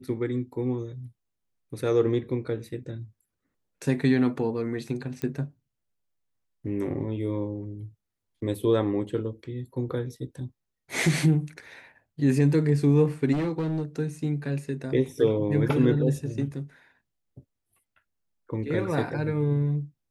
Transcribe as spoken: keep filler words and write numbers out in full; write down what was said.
súper incómoda. O sea, dormir con calceta. Sé que yo no puedo dormir sin calceta. No, yo me sudan mucho los pies con calceta. Yo siento que sudo frío cuando estoy sin calceta, pero Eso, eso siempre me lo pasa necesito. con Qué calceta. raro.